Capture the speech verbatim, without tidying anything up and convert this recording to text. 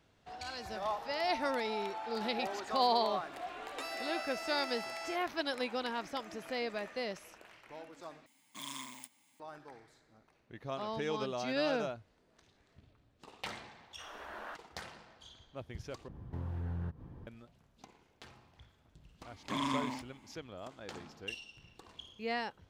That is a very late call. Lucas Sturm is definitely going to have something to say about this. Ball was on line balls. We can't oh appeal the line Dieu. either. Nothing separate. And actually, so sim similar, aren't they, these two? Yeah.